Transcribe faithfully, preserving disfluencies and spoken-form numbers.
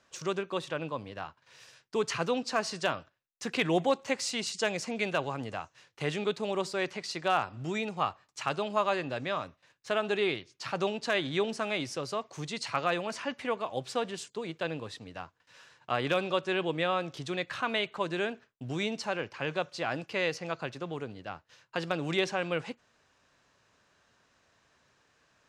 줄어들 것이라는 겁니다. 또 자동차 시장, 특히 로봇택시 시장이 생긴다고 합니다. 대중교통으로서의 택시가 무인화, 자동화가 된다면 사람들이 자동차의 이용상에 있어서 굳이 자가용을 살 필요가 없어질 수도 있다는 것입니다. 아, 이런 것들을 보면 기존의 카메이커들은 무인차를 달갑지 않게 생각할지도 모릅니다. 하지만 우리의 삶을 획